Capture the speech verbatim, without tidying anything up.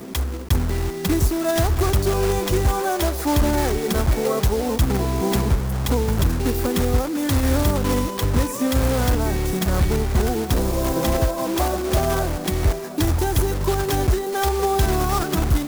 Ni sura yako tu nikiona na furahi na kuabudu. Nifanye wa milioni, nisiwe wa laki na bubu. Mama, nitazikwa na jina moyoni